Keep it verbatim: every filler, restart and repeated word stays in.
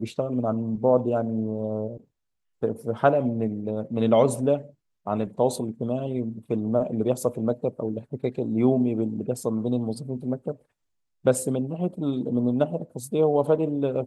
بيشتغل من عن بعد يعني، آه، في في حالة من ال- من العزلة عن التواصل الاجتماعي في الم... اللي بيحصل في المكتب، أو الاحتكاك اليومي اللي بيحصل ما بين الموظفين في المكتب. بس من ناحية ال... من الناحية الاقتصادية هو فاد ال...